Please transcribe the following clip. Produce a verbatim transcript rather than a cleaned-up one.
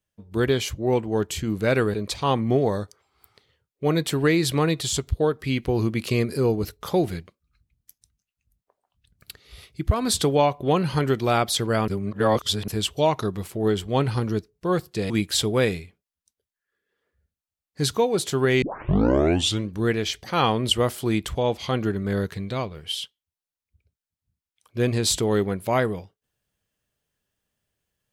British World War Two veteran Tom Moore wanted to raise money to support people who became ill with COVID. He promised to walk one hundred laps around with his walker before his one hundredth birthday, weeks away. His goal was to raise in British pounds, roughly twelve hundred American dollars. Then his story went viral.